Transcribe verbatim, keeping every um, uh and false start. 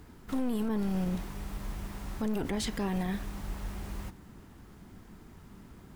พรุ่งนี้มันวันหยุดราชการนะ